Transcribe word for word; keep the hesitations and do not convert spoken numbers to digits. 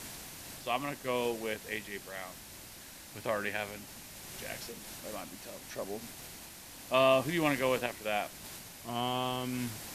So I'm going to go with A J Brown. With already having Jackson. That might be tough trouble. Uh, who do you want to go with after that? Um...